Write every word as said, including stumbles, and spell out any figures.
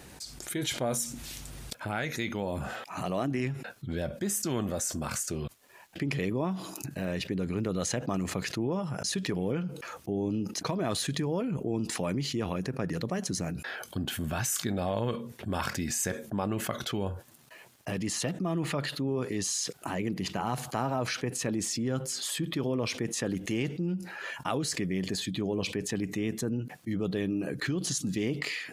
Viel Spaß. Hi Gregor. Hallo Andi. Wer bist du und was machst du? Ich bin Gregor, ich bin der Gründer der Sepp-Manufaktur Südtirol und komme aus Südtirol und freue mich, hier heute bei dir dabei zu sein. Und was genau macht die Sepp-Manufaktur? Die Sepp-Manufaktur ist eigentlich darauf spezialisiert, Südtiroler Spezialitäten, ausgewählte Südtiroler Spezialitäten über den kürzesten Weg